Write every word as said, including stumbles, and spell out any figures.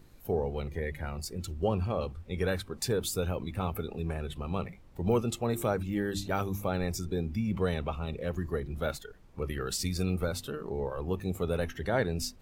four oh one k accounts into one hub and get expert tips that help me confidently manage my money. For more than twenty-five years, Yahoo Finance has been the brand behind every great investor. Whether you're a seasoned investor or are looking for that extra guidance,